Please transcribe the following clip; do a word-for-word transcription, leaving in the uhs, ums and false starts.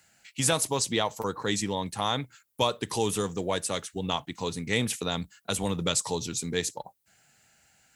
He's not supposed to be out for a crazy long time, but the closer of the White Sox will not be closing games for them as one of the best closers in baseball.